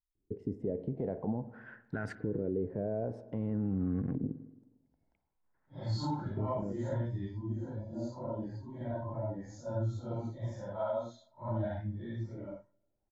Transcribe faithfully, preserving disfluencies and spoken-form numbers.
existía aquí, que era como las corralejas en Eso, pero esas, obviamente es muy diferente a las corales, porque en la corales están ustedes encerrados con la gente dentro